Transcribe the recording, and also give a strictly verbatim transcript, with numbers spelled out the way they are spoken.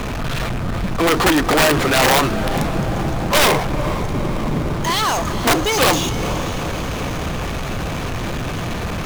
I'm gonna call you Glenn from now on. Oh! Ow! What's bitch! Up?